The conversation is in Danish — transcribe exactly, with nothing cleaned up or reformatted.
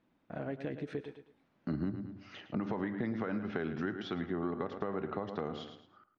er rigtig, rigtig fedt. Mm-hmm. Og nu får vi ikke penge for at anbefale drip, så vi kan jo godt spørge, hvad det koster os.